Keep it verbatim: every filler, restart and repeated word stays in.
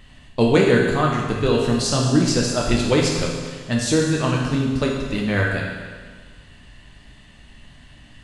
A waiter conjured the bill from some recess of his waistcoat and served it on a clean plate to the American.